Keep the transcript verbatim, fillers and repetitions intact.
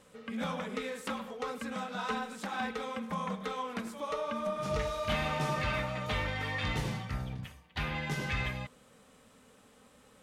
You know we're here, some for once in our lives. Let's try going forward, going as forward.